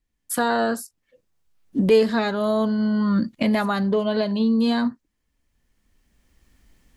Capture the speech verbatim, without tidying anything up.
casas, dejaron en abandono a la niña.